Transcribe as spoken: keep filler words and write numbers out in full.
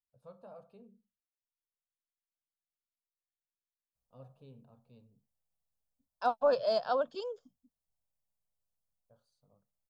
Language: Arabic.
اتفرجت على اركين. اركين اركين. اور اور كينج. شخص راجل.